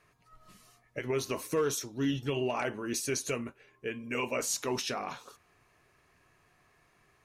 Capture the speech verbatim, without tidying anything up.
It was the first regional library system in Nova Scotia.